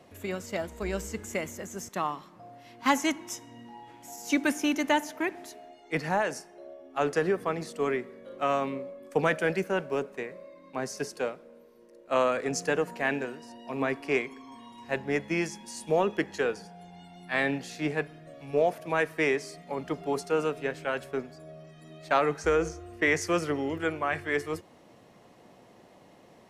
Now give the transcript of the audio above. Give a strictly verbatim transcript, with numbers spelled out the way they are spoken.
for yourself, for your success as a star. Has it superseded that script? It has. I'll tell you a funny story. Um, for my twenty-third birthday, my sister, uh, instead of candles on my cake, had made these small pictures, and she had morphed my face onto posters of Yash Raj films. Shah Rukh sir's face was removed and my face was